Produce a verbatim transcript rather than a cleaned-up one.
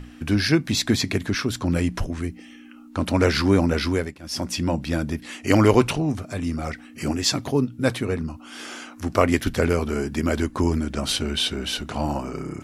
de jeu, puisque c'est quelque chose qu'on a éprouvé. Quand on l'a joué, on l'a joué avec un sentiment bien... Dé... Et on le retrouve à l'image, et on les synchrone naturellement. Vous parliez tout à l'heure de, d'Emma Decaune dans ce, ce, ce grand... Euh,